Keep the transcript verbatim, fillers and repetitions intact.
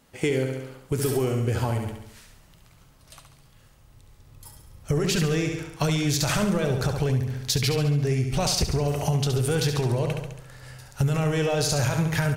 here with the worm behind. Originally, I used a handrail coupling to join the plastic rod onto the vertical rod, and then I realised I hadn't counted